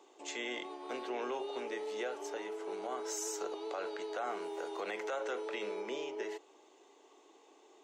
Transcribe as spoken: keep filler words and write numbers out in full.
ci într-un loc unde viața e frumoasă, palpitantă, conectată prin mii de